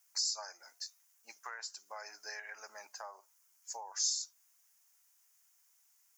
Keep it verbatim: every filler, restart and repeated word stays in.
silent, impressed by their elemental force.